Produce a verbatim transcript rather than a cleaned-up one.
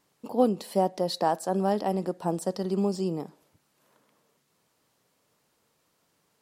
Grund fährt der Staatsanwalt eine gepanzerte Limousine.